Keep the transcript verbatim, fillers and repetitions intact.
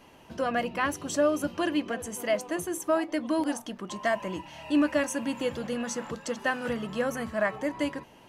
То американско шоу за първи път се среща със своите български почитатели. И макар събитието да имаше подчертано религиозен характер, тъй като